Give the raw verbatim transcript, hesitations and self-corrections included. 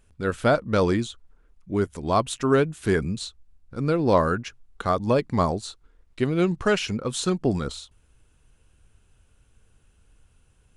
They're fat bellies with lobster-red fins, and their large, cod-like mouths give an impression of simpleness.